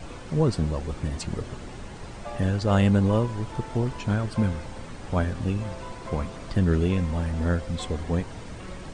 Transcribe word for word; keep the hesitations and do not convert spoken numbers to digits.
I was in love with Nancy River, as I am in love with the poor child's memory, quietly, quite tenderly in my American sort of way.